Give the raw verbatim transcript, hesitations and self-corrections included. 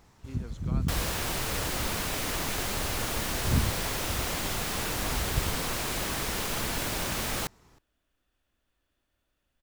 He has gone.